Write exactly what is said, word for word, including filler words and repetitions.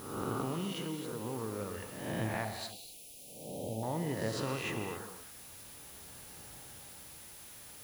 One chose the lower road and asked, "Long is that so short?"